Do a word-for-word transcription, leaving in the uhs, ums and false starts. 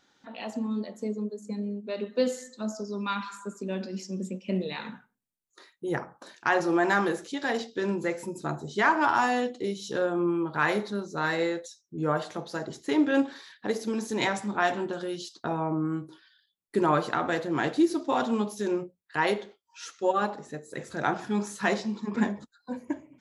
Erstmal und erzähl so ein bisschen, wer du bist, was du so machst, dass die Leute dich so ein bisschen kennenlernen. Ja, also mein Name ist Kira, ich bin sechsundzwanzig Jahre alt, ich ähm, reite seit, ja, ich glaube seit ich zehn bin, hatte ich zumindest den ersten Reitunterricht. Ähm, genau, ich arbeite im I T-Support und nutze den Reitsport, ich setze extra in Anführungszeichen in meinem